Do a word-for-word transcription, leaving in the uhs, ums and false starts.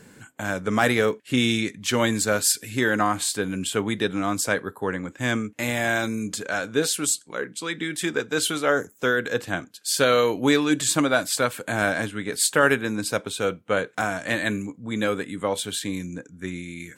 Uh, the Mighty Oak, he joins us here in Austin, and so we did an on-site recording with him, and uh, this was largely due to that this was our third attempt. So we allude to some of that stuff uh, as we get started in this episode, but uh, and, and we know that you've also seen the